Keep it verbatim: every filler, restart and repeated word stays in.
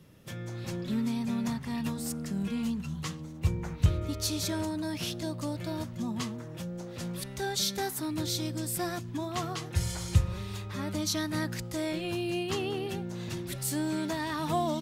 夢の中のスクリーンに日常の一言もふとしたその仕草も派手じゃなくていい普通な方